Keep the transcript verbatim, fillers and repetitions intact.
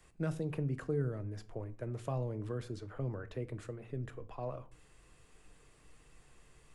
Nothing can be clearer on this point than the following verses of Homer taken from a hymn to Apollo.